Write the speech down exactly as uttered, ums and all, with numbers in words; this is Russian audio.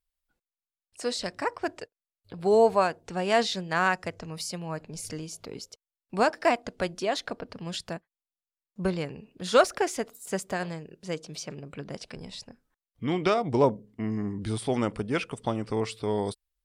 Слушай, а как вот Вова, твоя жена к этому всему отнеслись? То есть была какая-то поддержка, потому что, блин, жестко со, со стороны за этим всем наблюдать, конечно. Ну да, была м, безусловная поддержка в плане того, что